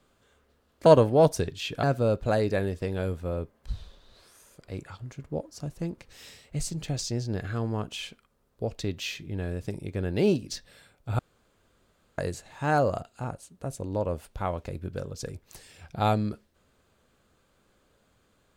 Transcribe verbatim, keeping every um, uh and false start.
A lot of wattage. I never played anything over eight hundred watts, I think. It's interesting, isn't it, how much wattage, you know, they think you're going to need. Uh, that is hella, that's, that's a lot of power capability. Um,